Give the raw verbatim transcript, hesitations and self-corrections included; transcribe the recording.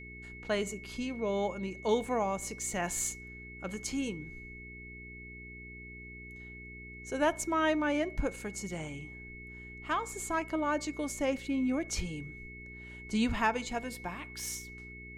plays a key role in the overall success of the team. So that's my, my input for today. How's the psychological safety in your team? Do you have each other's backs?